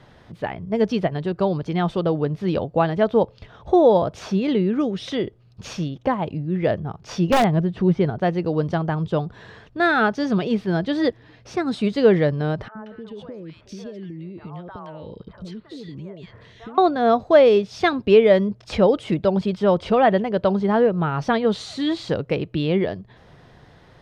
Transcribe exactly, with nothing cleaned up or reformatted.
载，那个记载呢就跟我们今天要说的文字有关了，叫做或骑驴入市，乞丐于人、哦、乞丐两个字出现了在这个文章当中。那这是什么意思呢？就是项徐这个人呢，他就会骑驴然后到城市里面，然后呢会向别人求取东西之后，求来的那个东西他会马上又施舍给别人。